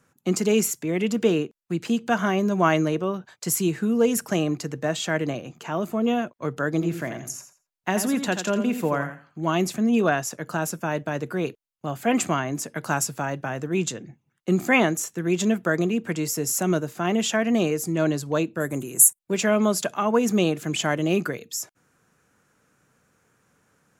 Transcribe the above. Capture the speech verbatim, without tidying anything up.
In today's spirited debate, we peek behind the wine label to see who lays claim to the best Chardonnay, California or Burgundy, France. As, As we've, we've touched, touched on before, wines from the U S are classified by the grape, while French wines are classified by the region. In France, the region of Burgundy produces some of the finest Chardonnays known as white Burgundies, which are almost always made from Chardonnay grapes.